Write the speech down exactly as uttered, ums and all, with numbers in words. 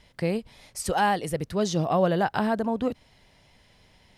اوكي السؤال اذا بتوجهه اه ولا لا هذا موضوع